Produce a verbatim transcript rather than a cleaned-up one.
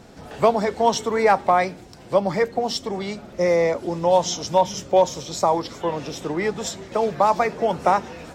Vamos reconstruir a P A I, vamos reconstruir é, o nosso, os nossos postos de saúde que foram destruídos. Então o B A vai contar